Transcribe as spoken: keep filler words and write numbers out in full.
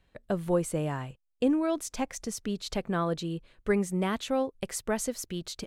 of Voice A I. InWorld's text-to-speech technology brings natural, expressive speech to